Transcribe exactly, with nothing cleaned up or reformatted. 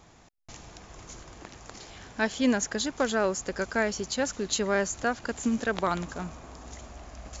афина скажи пожалуйста какая сейчас ключевая ставка центробанка